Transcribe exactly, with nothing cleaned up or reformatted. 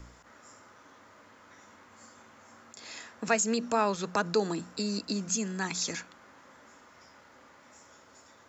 возьми паузу подумай и иди нахер